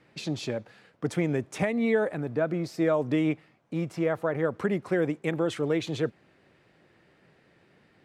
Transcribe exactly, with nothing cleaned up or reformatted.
relationship between the ten-year and the W C L D E T F right here. Pretty clear the inverse relationship.